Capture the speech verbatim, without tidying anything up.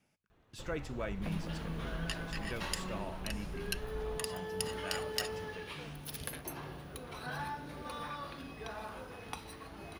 straight away means it's going to be a contest. You don't start anything sentence without effectively